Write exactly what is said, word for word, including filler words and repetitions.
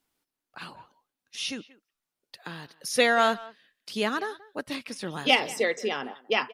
oh, shoot. Uh, Sarah Tiana? What the heck is her last yeah, name? Yeah, Sarah Tiana. Yeah.